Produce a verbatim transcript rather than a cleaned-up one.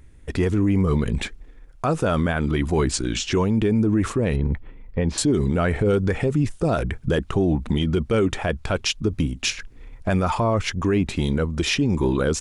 At every moment, other manly voices joined in the refrain, and soon I heard the heavy thud that told me the boat had touched the beach, and the harsh grating of the shingle as